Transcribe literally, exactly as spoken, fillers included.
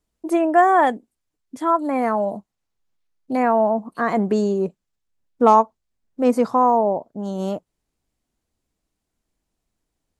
จริงก็ชอบแนวแนว อาร์ แอนด์ บี ล็อกมิวสิคอลงี้